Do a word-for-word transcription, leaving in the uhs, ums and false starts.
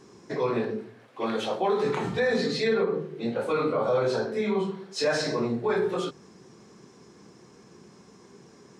Con, el, con los aportes que ustedes hicieron mientras fueron trabajadores activos, se hace con impuestos.